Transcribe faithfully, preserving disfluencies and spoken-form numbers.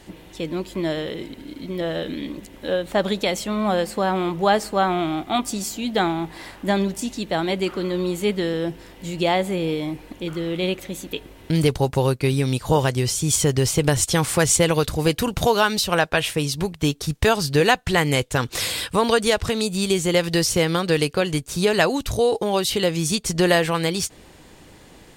qui est donc une, une euh, fabrication euh, soit en bois, soit en, en tissu d'un, d'un outil qui permet d'économiser de, du gaz et, et de l'électricité. Des propos recueillis au micro Radio six de Sébastien Foissel. Retrouvez tout le programme sur la page Facebook des Keepers de la Planète. Vendredi après-midi, les élèves de C M un de l'école des Tilleuls à Outreau ont reçu la visite de la journaliste